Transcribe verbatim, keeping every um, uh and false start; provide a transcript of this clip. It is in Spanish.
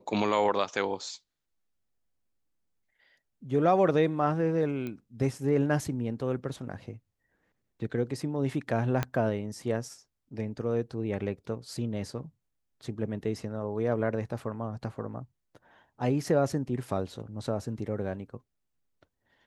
¿Cómo lo abordaste vos? Yo lo abordé más desde el, desde el nacimiento del personaje. Yo creo que si modificas las cadencias dentro de tu dialecto sin eso, simplemente diciendo voy a hablar de esta forma o de esta forma, ahí se va a sentir falso, no se va a sentir orgánico.